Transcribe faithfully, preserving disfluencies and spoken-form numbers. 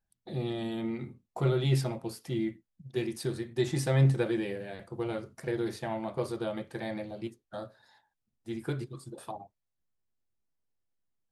Ehm, quello lì sono posti deliziosi, decisamente da vedere, ecco, quella credo che sia una cosa da mettere nella lista di, di cose da fare.